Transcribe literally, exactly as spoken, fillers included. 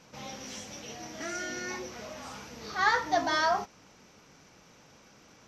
Um, how about